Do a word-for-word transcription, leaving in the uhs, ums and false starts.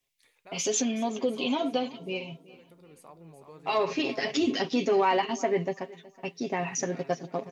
اساسا not good enough ده طبيعي. الدكاترة بيصعبوا الموضوع اه زيادة. في اكيد اكيد هو على حسب الدكاتره، اكيد على حسب الدكاتره طبعا.